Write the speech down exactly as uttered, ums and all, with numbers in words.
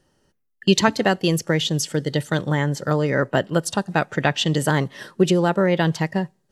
You talked about the inspirations for the different lands earlier, but let's talk about production design. Would you elaborate on Tekka?